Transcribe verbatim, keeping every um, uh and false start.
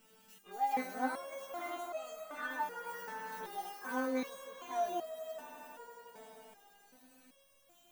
And we're going to roll this thing solid to get it all nice and coated.